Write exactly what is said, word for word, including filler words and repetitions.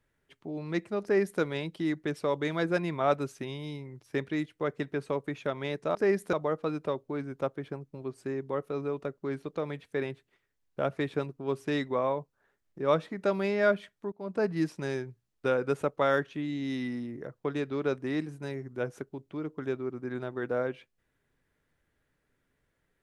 Tipo, meio que notei isso também, que o pessoal bem mais animado, assim, sempre, tipo, aquele pessoal fechamento, ah, sei isso, tá, bora fazer tal coisa e tá fechando com você, bora fazer outra coisa totalmente diferente, tá fechando com você igual. Eu acho que também, acho que por conta disso, né, da- dessa parte acolhedora deles, né, dessa cultura acolhedora dele, na verdade.